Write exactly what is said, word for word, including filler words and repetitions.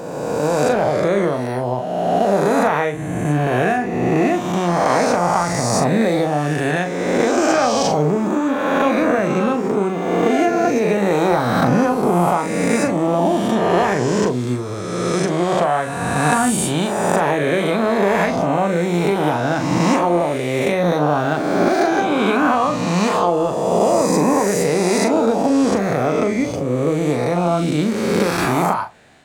一樣喎。咁但係喺個法庭審理嘅案件咧，咁啊裁判官究竟係點樣判？因乜嘢嘅理由咁樣判法？其實我諗係好重要嘅。佢仲要在單止就係嚟影響到喺同案裏面嘅人啊，以後落嚟嘅命運啊，影響以後啊，整個嘅社會、整個嘅公眾啊，對於同類型嘅案件嘅睇法。